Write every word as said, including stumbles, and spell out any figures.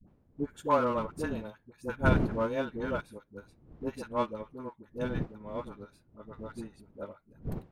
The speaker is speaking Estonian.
üks pool olevat selline, kes teeb häält juba jälge üles võttes, teised valdavalt ulukit jälitama asudes, aga ka siis mitte alati.